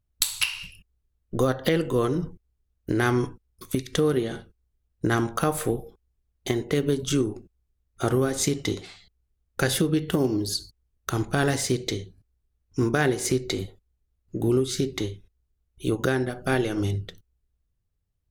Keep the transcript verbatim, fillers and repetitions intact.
Got Elgon, Nam Victoria, Nam Kafue, Entebbe Juo, Arua City, Kashubi Tombs, Kampala City, Mbale City, Gulu City, Uganda Parliament.